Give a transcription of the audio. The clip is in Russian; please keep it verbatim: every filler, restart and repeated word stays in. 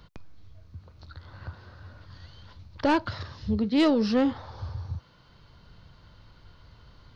Так, где уже